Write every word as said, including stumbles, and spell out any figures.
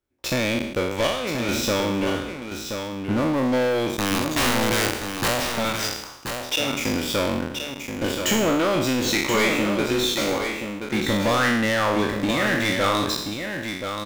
Tank, the volume is cylinder, number of moles in the junction of cylinder. There's two unknowns in this equation, but this can be combined now with the energy balance.